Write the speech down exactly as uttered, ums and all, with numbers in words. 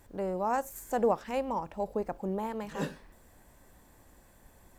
หรือว่าสะดวกให้หมอโทรคุยกับคุณแม่ไหมคะ